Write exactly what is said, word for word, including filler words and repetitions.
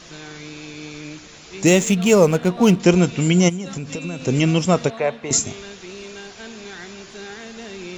Ты офигела? На какой интернет? У меня нет интернета. Мне нужна такая песня.